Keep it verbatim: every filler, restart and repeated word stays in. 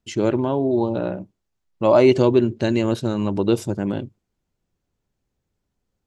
شاورما، ولو اي توابل تانية مثلا انا بضيفها تمام.